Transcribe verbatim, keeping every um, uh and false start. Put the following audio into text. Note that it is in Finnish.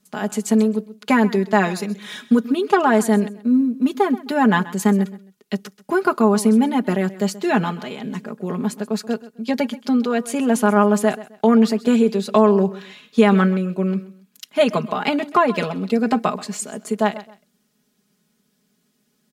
että sitten se niin kuin kääntyy täysin. Mutta minkälaisen, miten työ näette sen, että, että kuinka kauan siinä menee periaatteessa työnantajien näkökulmasta, koska jotenkin tuntuu, että sillä saralla se on se kehitys ollut hieman niin kuin heikompaa. Ei nyt kaikilla, mutta joka tapauksessa, että sitä